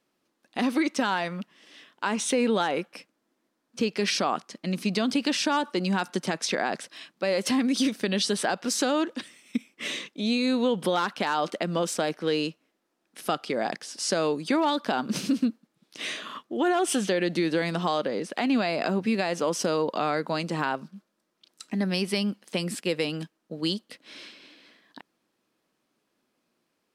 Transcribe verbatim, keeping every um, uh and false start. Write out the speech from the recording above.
Every time I say like, take a shot. And if you don't take a shot, then you have to text your ex. By the time that you finish this episode, you will black out and most likely fuck your ex. So you're welcome. What else is there to do during the holidays? Anyway, I hope you guys also are going to have an amazing Thanksgiving week.